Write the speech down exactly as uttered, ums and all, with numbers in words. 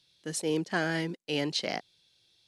the same time and chat.